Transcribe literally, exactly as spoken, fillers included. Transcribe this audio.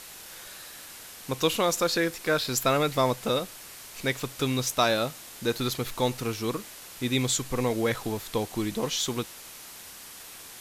Ма точно аз това ще да ти кажа, ще станем двамата в някаква тъмна стая, дето да сме в контражур и да има супер много ехо в този коридор, ще се облечем